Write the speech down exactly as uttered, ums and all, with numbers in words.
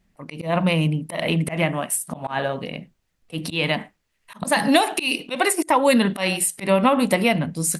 porque quedarme en, Ita- en Italia no es como algo que, que quiera. O sea, no es que, me parece que está bueno el país, pero no hablo italiano, entonces